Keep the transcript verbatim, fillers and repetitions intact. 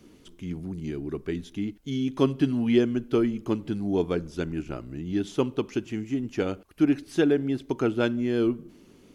w Unii Europejskiej i kontynuujemy to i kontynuować zamierzamy. Jest, są to przedsięwzięcia, których celem jest pokazanie